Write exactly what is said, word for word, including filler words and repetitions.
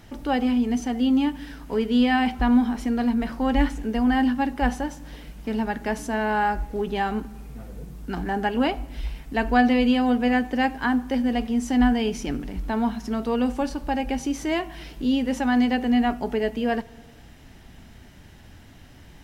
portuarias, y en esa línea hoy día estamos haciendo las mejoras de una de las barcazas, que es la barcaza Cuyam, no, la Andalue, la cual debería volver al track antes de la quincena de diciembre. Estamos haciendo todos los esfuerzos para que así sea y de esa manera tener operativa la